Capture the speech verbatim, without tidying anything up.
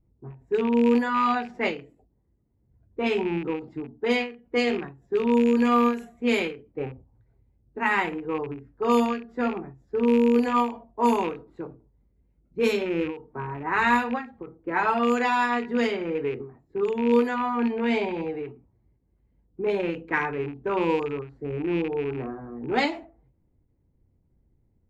más uno, seis. Tengo un chupete, más uno, siete. Traigo bizcocho, más uno, ocho. Llevo paraguas porque ahora llueve, más uno, nueve. Me caben todos en una nuez.